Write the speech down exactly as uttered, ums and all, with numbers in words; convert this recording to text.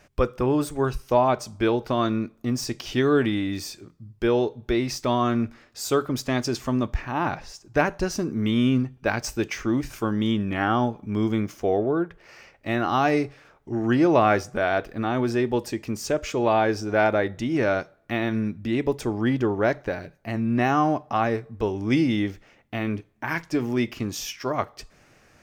But those were thoughts built on insecurities, built based on circumstances from the past. That doesn't mean that's the truth for me now moving forward. And I realized that, and I was able to conceptualize that idea and be able to redirect that. And now I believe and actively construct